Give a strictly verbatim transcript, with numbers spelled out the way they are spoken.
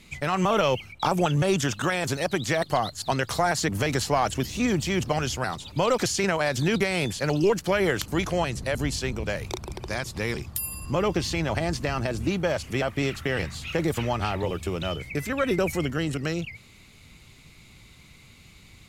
And on Moto, I've won majors, grands, and epic jackpots on their classic Vegas slots with huge, huge bonus rounds. Moto Casino adds new games and awards players free coins every single day. That's daily. Moto Casino, hands down, has the best V I P experience. Take it from one high roller to another. If you're ready to go for the greens with me,